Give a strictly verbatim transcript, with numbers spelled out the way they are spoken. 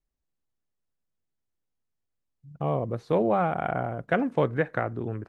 اه بس هو آه، كلام فاضي، ضحك على الدقون.